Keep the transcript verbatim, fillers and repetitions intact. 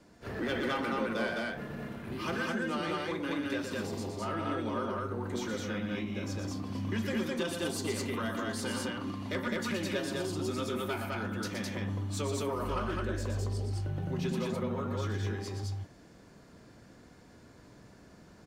We got a comment about that. one hundred nine point nine decibels, louder than a large orchestra of ninety-eight decibels. Here's the thing with the decibel scale for actual sound. Every ten decibels is another factor of ten. So for one hundred decibels, which is about what orchestra is,